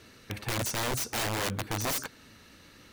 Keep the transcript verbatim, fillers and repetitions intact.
ten cents, I would, because this